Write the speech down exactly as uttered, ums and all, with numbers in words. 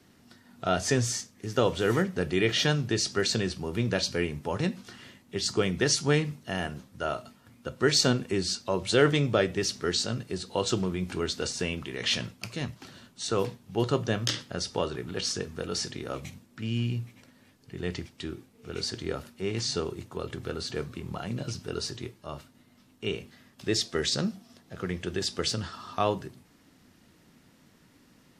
Uh, since he's the observer, the direction this person is moving, that's very important. It's going this way, and the the person is observing by this person is also moving towards the same direction. Okay, so both of them as positive. Let's say velocity of B relative to velocity of A, so equal to velocity of B minus velocity of A. This person, according to this person, how the,